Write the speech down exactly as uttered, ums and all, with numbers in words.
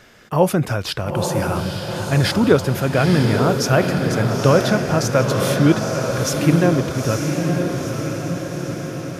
Aufenthaltsstatus sie haben. Eine Studie aus dem vergangenen Jahr zeigt, dass ein deutscher Pass dazu führt, dass Kinder mit Migration